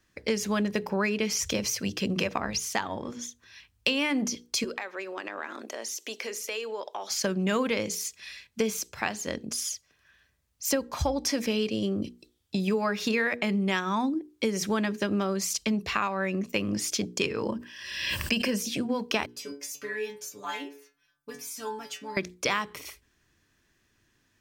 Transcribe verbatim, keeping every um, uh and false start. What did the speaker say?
is one of the greatest gifts we can give ourselves and to everyone around us, because they will also notice this presence. So cultivating your here and now is one of the most empowering things to do, because you will get to experience life with so much more depth.